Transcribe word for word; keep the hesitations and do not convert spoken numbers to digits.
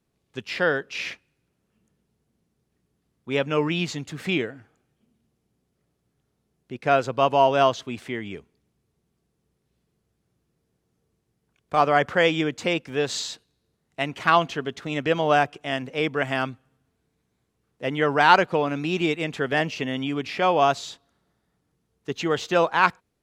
the church, we have no reason to fear, because above all else we fear you. Father, I pray you would take this encounter between Abimelech and Abraham and your radical and immediate intervention, and you would show us that you are still active